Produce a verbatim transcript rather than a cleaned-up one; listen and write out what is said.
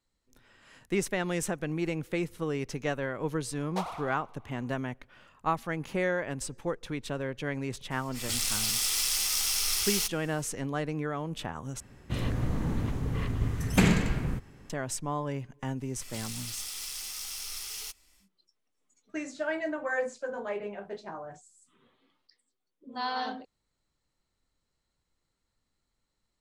These families have been meeting faithfully together over Zoom throughout the pandemic, offering care and support to each other during these challenging times. Please join us in lighting your own chalice. Sarah Smalley and these families. Please join in the words for the lighting of the chalice. Love.